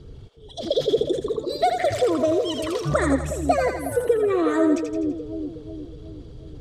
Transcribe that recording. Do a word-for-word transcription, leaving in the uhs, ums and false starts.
Look at all those bugs dancing around.